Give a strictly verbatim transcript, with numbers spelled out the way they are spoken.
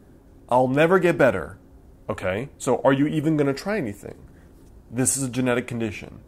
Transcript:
I'll never get better. Okay, so are you even going to try anything? This is a genetic condition.